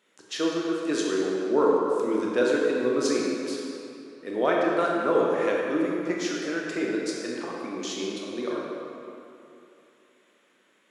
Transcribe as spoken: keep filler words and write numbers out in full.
The children of Israel whirled through the desert in limousines. And why did not Noah have moving picture entertainments and talking machines on the ark?